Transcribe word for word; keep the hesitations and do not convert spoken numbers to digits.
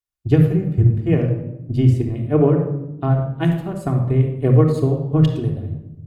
Jeffrey Filmfare, ᱡᱤ ᱥᱤᱱᱮ award ᱟᱨ ᱟᱭᱯᱷᱟ ᱥᱟᱣᱛᱮ award show host ᱞᱮᱫᱟᱭ ᱾